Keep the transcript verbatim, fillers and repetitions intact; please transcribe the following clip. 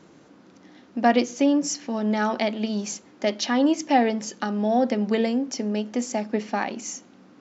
But it seems, for now at least, that Chinese parents are more than willing to make the sacrifice